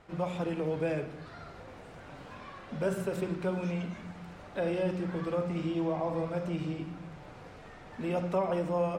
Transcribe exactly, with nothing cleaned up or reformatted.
بحر العباب بث في الكون آيات قدرته وعظمته ليتعظ